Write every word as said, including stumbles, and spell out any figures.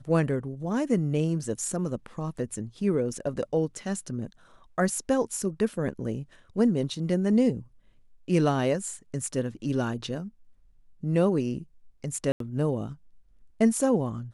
wondered why the names of some of the prophets and heroes of the Old Testament are spelt so differently when mentioned in the New. Elias instead of Elijah, Noe instead of Noah, and so on.